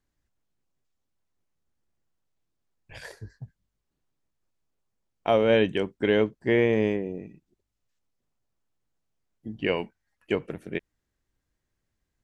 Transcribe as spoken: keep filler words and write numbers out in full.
A ver, yo creo que yo, yo preferiría